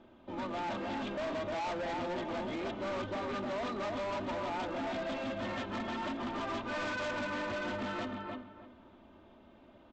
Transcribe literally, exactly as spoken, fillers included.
Como darle, todo cabe en un poquito, sabiéndolo como darle.